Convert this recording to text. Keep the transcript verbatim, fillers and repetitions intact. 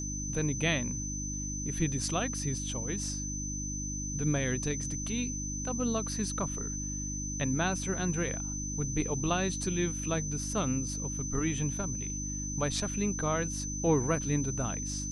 Then again, if he dislikes his choice, the mayor takes the key, double locks his coffer, and Master Andrea would be obliged to live like the sons of a Parisian family by shuffling cards or rattling the dice.